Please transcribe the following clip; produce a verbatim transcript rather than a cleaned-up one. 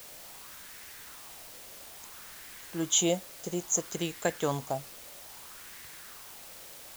включи тридцать три котенка